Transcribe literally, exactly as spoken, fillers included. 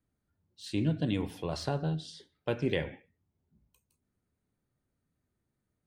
Si no teniu flassades, patireu.